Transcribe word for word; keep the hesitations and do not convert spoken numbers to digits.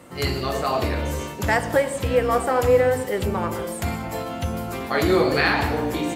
in Los Alamitos? The best place to eat in Los Alamitos is Mama's. Are you a Mac or P C